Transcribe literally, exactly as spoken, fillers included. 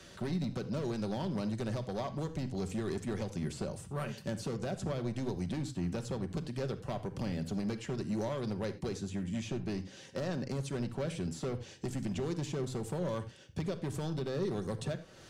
greedy, but no, in the long run, you're going to help a lot more people if you're if you're healthy yourself. Right. And so that's why we do what we do, Steve. That's why we put together proper plans, and we make sure that you are in the right places you, you should be, and answer any questions. So if you've enjoyed the show so far, pick up your phone today or, or text